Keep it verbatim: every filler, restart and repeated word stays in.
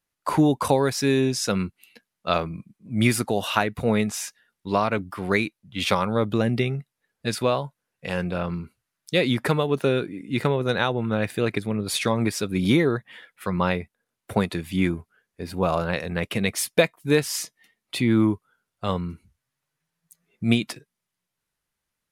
cool choruses, some um, musical high points, a lot of great genre blending as well. And um, yeah, you come up with a you come up with an album that I feel like is one of the strongest of the year from my point of view as well. And I and I can expect this to um, meet